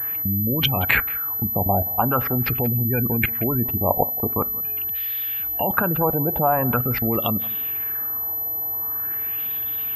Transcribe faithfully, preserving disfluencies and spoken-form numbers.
Montag, um es nochmal andersrum zu formulieren und positiver auszudrücken. Auch kann ich heute mitteilen, dass es wohl am